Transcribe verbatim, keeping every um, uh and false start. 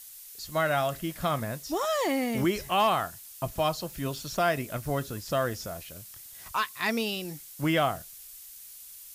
Smart Alecky comments. What? We are a fossil fuel society. Unfortunately. Sorry, Sasha. I, I mean. We are.